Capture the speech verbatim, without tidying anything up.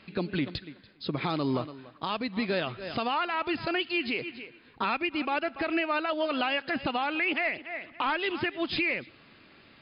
Complete. सुभानअल्लाह। Abid भी गया। सवाल आबिद से नहीं कीजिए, आबिद इबादत करने वाला वो लायक सवाल नहीं है, आलिम से पूछिए।